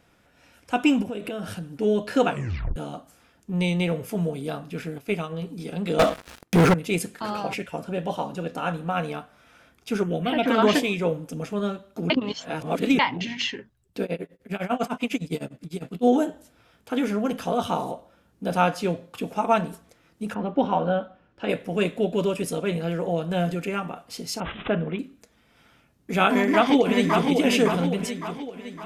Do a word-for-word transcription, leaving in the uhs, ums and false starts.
他并不会跟很多刻板的那那种父母一样，就是非常严格。比如说你这一次考试考得特别不好，就会打你骂你啊。就是我妈妈更多是一种怎么说呢，鼓励，哎，人感支持。对，然然后他平时也也不多问，他就是如果你考得好，那他就就夸夸你；你考得不好呢，他也不会过过多去责备你，他就说哦，那就这样吧，下下次再努力。然然后我觉得有一件事可能跟自己。